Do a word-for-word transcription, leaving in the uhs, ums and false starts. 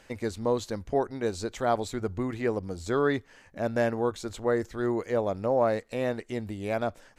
I think is most important as it travels through the boot heel of Missouri and then works its way through Illinois and Indiana.